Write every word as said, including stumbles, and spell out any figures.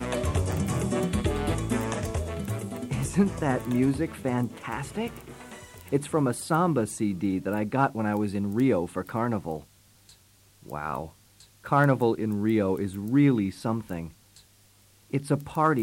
Isn't that music fantastic? It's from a samba C D that I got when I was in Rio for Carnival. Wow. Carnival in Rio is really something. It's a party